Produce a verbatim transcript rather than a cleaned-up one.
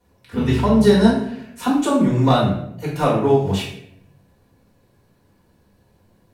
그런데 현재는 삼 점 육만 헥타르로 뭐